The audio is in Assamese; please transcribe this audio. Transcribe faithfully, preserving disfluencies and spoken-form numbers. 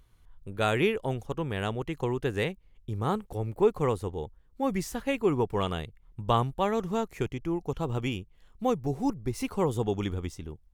গাড়ীৰ অংশটো মেৰামতি কৰোঁতে যে ইমান কমকৈ খৰচ হ'ব মই বিশ্বাসেই কৰিব পৰা নাই। বাম্পাৰত হোৱা ক্ষতিটোৰ কথা ভাবি মই বহুত বেছি খৰচ হ'ব বুলি ভাবিছিলোঁ।